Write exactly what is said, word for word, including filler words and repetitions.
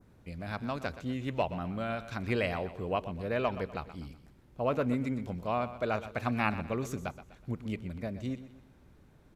เห็นไหมครับนอกจากที่ที่บอกมาเมื่อครั้งที่แล้วเผื่อว่าผมจะได้ลองไปปรับอีกเพราะว่าตอนนี้จริงๆผมก็เวลาไปทำงานผมก็รู้สึกแบบหงุดหงิดเหมือนกันที่